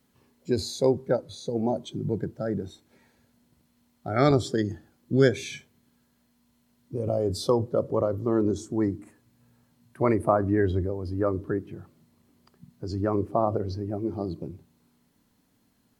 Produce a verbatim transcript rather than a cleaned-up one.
just soaked up so much in the book of Titus. I honestly wish that I had soaked up what I've learned this week twenty-five years ago as a young preacher, as a young father, as a young husband.